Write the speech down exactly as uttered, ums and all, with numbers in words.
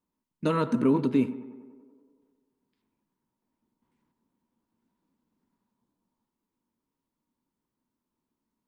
No, no, te pregunto a ti.